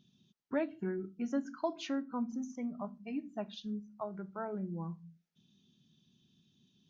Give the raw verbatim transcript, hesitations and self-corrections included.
Breakthrough is a sculpture consisting of eight sections of the Berlin Wall.